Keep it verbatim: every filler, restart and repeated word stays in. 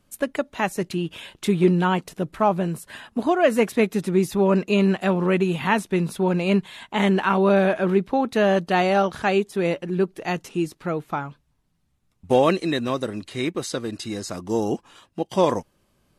the capacity to unite the province. Mokgoro is expected to be sworn in, already has been sworn in, and our reporter Dael Khaitswe looked at his profile. Born in the Northern Cape seventy years ago, Mokgoro